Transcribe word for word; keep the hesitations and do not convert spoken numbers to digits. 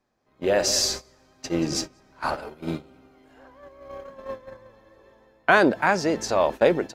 Yes, 'tis Halloween. And as it's our favourite